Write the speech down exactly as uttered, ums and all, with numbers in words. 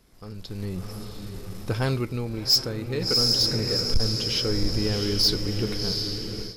underneath. The hand would normally stay here, but I'm just going to get a pen to show you the areas that we look at.